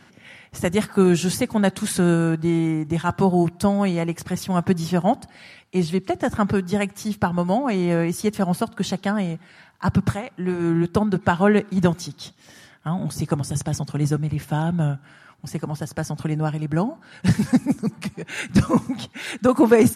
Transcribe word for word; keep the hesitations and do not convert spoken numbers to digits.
C'est-à-dire que je sais qu'on a tous euh, des, des rapports au temps et à l'expression un peu différentes, et je vais peut-être être un peu directive par moment et euh, essayer de faire en sorte que chacun ait à peu près le, le temps de parole identique. Hein, on sait comment ça se passe entre les hommes et les femmes, on sait comment ça se passe entre les noirs et les blancs. donc, donc, donc on va essayer